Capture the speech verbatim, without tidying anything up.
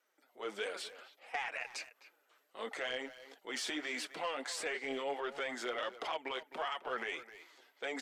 with this. Had it. Okay? We see these punks taking over things that are public property. Things